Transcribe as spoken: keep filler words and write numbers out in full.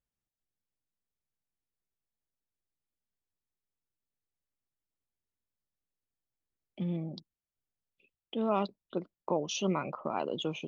嗯，对啊，这狗是蛮可爱的，就是